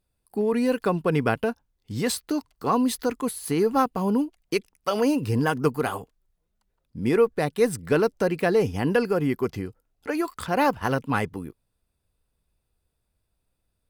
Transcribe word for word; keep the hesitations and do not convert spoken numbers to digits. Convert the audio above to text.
Courier कम्पनीबाट यस्तो कम स्तरको सेवा पाउनु एकदमै घिनलाग्दो कुरा हो। मेरो प्याकेज गलत तरिकाले ह्यान्डल गरिएको थियो र यो खराब हालतमा आइपुग्यो।